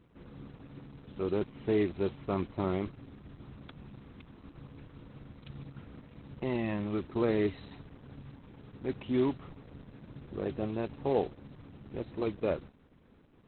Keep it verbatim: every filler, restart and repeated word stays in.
So that saves us some time. And we place the cube right on that hole, just like that.